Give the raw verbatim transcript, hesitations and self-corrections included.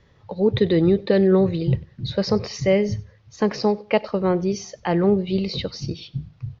Route de Newton-Lonville, soixante-seize, cinq cent quatre-vingt-dix à Longueville-sur-Scie